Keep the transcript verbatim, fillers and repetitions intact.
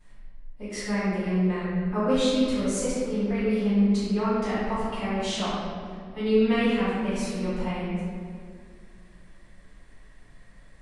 exclaimed the young man. "I wish you to assist me in bringing him to yonder apothecary's shop, and you may have this for your pains."